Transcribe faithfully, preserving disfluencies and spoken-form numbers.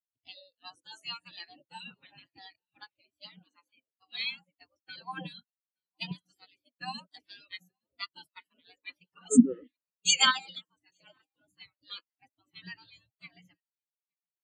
el, los dos días del evento van a estar por activación, o sea, si tú ves, si te gusta alguno, tienes tu solicitud, te pones datos personales básicos y de ahí la asociación responsable, la responsable de la